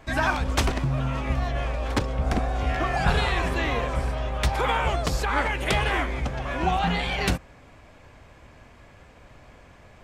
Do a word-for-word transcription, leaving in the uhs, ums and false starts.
Out. What is this? Come on, Sergeant, hit him! What is